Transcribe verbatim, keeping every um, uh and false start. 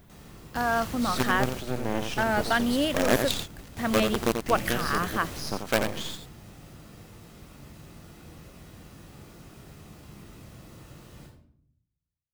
เอ่อคุณหมอคะเอ่อตอนนี้รู้สึกทำไงดีปวดขาค่ะ